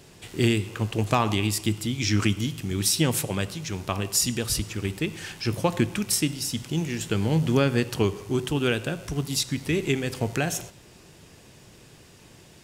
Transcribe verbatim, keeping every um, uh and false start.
Et quand on parle des risques éthiques, juridiques, mais aussi informatiques, on parlait de cybersécurité, je crois que toutes ces disciplines, justement, doivent être autour de la table pour discuter et mettre en place